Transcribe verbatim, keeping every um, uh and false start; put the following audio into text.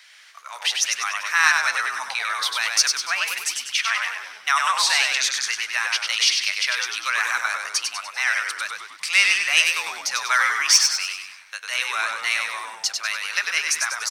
options they might have had, whether in hockey or elsewhere, to play for Team China. Now, I'm not saying just because they did that, they should get chosen. You've got to have a, a team on merit, but clearly they thought until very recently that they were nailed on to play in the Olympics. That was